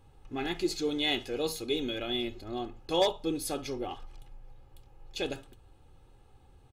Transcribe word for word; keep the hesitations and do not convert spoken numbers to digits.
Ma neanche scrivo niente, però sto game veramente, no? Top non sa giocare. Cioè, da...